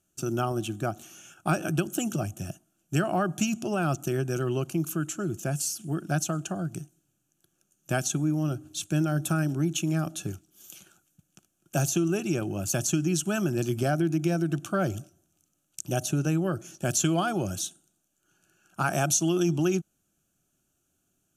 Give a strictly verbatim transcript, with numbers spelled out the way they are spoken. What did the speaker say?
to the knowledge of God. I, I don't think like that. There are people out there that are looking for truth. That's where, that's our target. That's who we want to spend our time reaching out to. That's who Lydia was. That's who these women that had gathered together to pray. That's who they were. That's who I was. I absolutely believed